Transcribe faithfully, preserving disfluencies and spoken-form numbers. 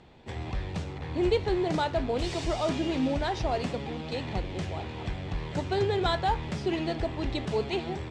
Hindi film निर्माता बोनी कपूर और जूही मोना शौरी कपूर के घर पे हुआ था। वो फिल्म निर्माता सुरिंदर कपूर के पोते हैं